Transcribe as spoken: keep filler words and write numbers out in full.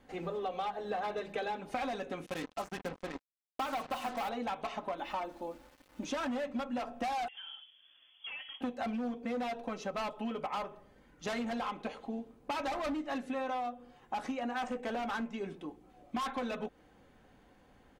والله ما قال لها هذا الكلام فعلا لتنفرد، قصدي تنفرد. بعدها ضحكوا علي، لا تضحكوا على حالكم. مشان هيك مبلغ تافه تأمنوه اثنيناتكم شباب طول بعرض، جايين هلا عم تحكوا بعدها هو مئة ألف ليرة. أخي أنا آخر كلام عندي قلته، معكم لبكره.